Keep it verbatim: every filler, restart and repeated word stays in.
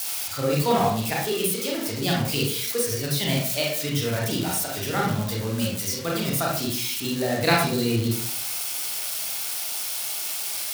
macroeconomica e effettivamente vediamo che questa situazione è peggiorativa, sta peggiorando notevolmente. Se guardiamo infatti il grafico dei